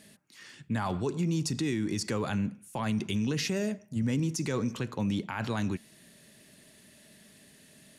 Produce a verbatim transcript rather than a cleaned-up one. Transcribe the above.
Now, what you need to do is go and find English here. You may need to go and click on the add language